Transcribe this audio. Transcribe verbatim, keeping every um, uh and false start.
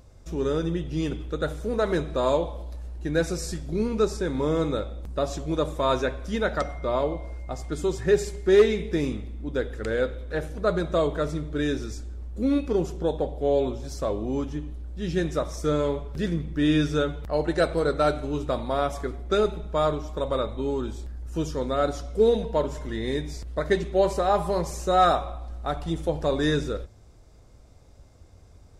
mensurando e medindo. Portanto, é fundamental que nessa segunda semana da segunda fase aqui na capital, as pessoas respeitem o decreto. É fundamental que as empresas cumpram os protocolos de saúde, de higienização, de limpeza, a obrigatoriedade do uso da máscara, tanto para os trabalhadores, funcionários, como para os clientes, para que a gente possa avançar aqui em Fortaleza